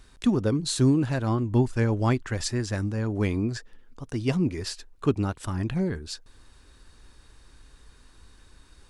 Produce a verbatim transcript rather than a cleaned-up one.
Two of them soon had on both their white dresses and their wings, but the youngest could not find hers.